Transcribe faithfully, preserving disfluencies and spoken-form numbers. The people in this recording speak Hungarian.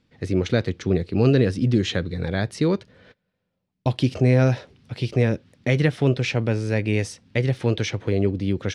ez így most lehet, hogy csúnya kimondani, az idősebb generációt, akiknél, akiknél egyre fontosabb ez az egész, egyre fontosabb, hogy a nyugdíjukra